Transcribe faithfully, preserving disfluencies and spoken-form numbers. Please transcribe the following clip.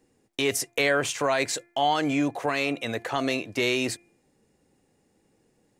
its airstrikes on Ukraine in the coming days.